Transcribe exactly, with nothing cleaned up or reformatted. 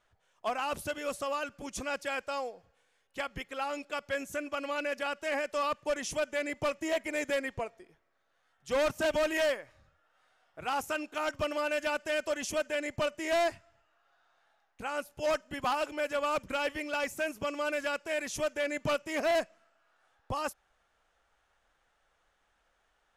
और आपसे भी वो सवाल पूछना चाहता हूं, क्या विकलांग का पेंशन बनवाने जाते हैं तो आपको रिश्वत देनी पड़ती है कि नहीं देनी पड़ती? जोर से बोलिए। राशन कार्ड बनवाने जाते हैं तो रिश्वत देनी पड़ती है? ट्रांसपोर्ट विभाग में जब आप ड्राइविंग लाइसेंस बनवाने जाते हैं रिश्वत देनी पड़ती है? पास